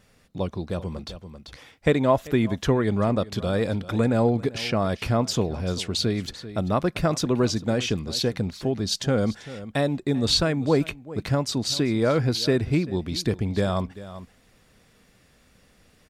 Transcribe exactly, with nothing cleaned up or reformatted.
Local government. government. Heading off the Victorian Roundup today, and Glenelg Shire Council has received another councillor resignation, the second for this term, and in the same week, the council C E O has said he will be stepping down.